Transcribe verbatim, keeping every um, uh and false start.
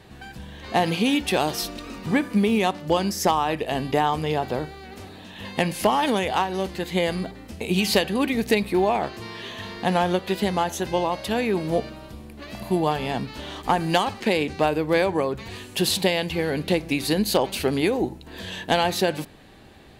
And he just ripped me up one side and down the other. And finally I looked at him. He said, "Who do you think you are?" And I looked at him. I said, "Well, I'll tell you wh who I am. I'm not paid by the railroad to stand here and take these insults from you." And I said,